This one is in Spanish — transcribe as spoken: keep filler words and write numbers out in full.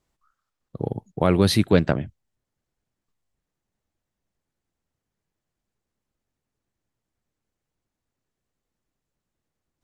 o, o algo así, cuéntame.